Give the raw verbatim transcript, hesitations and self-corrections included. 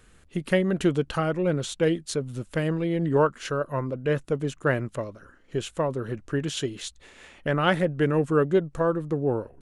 He came into the title and estates of the family in Yorkshire on the death of his grandfather. His father had predeceased, and I had been over a good part of the world.